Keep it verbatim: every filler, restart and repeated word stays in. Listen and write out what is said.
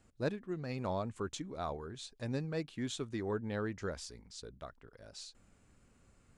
Let it remain on for two hours and then make use of the ordinary dressing, said Doctor S.